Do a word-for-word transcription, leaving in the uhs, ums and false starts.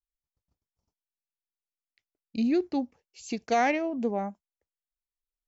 ютуб сикарио два